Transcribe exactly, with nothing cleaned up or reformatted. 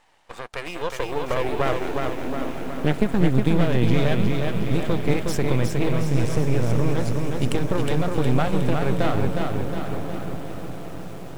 La jefa ejecutiva de G M dijo que se cometieron una serie de errores y que el problema fue mal interpretado.